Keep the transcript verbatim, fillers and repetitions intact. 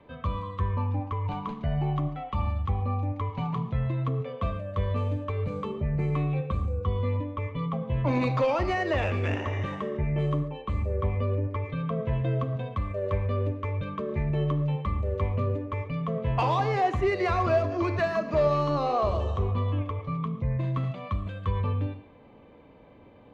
nke onye na-eme onye si ya wee bute ego